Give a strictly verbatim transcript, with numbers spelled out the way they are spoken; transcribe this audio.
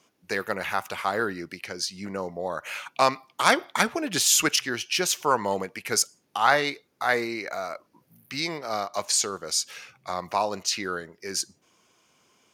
they're going to have to hire you because you know more. Um, I, I wanted to switch gears just for a moment because I, I uh, being uh, of service, um, volunteering is